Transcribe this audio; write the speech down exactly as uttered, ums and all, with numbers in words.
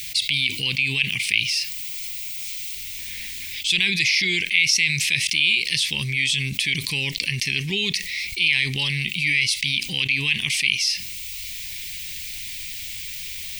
U S B audio interface. So now the Shure S M fifty-eight is what I'm using to record into the Rode A I one U S B audio interface.